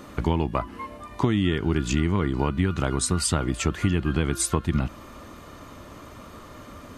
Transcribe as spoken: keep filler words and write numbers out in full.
Goluba, koji je uređivao i vodio Dragoslav Savić od hiljadu devetsto